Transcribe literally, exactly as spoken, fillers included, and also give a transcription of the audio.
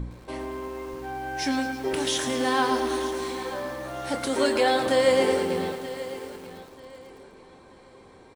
Je me cacherai là à te regarder.